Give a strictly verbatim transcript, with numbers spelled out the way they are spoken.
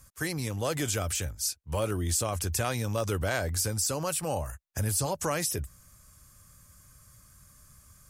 premium luggage options, buttery soft Italian leather bags, and so much more. And it's all priced at